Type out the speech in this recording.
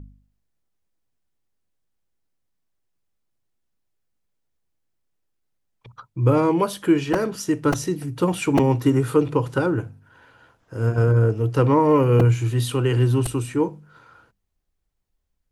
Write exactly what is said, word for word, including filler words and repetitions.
Ben, moi, ce que j'aime, c'est passer du temps sur mon téléphone portable. Euh, notamment, euh, je vais sur les réseaux sociaux.